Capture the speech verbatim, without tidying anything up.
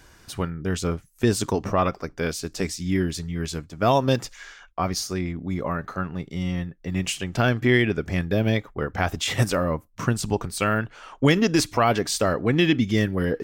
When there's a physical product like this, it takes years and years of development. Obviously, we are currently in an interesting time period of the pandemic where pathogens are of principal concern. When did this project start? When did it begin where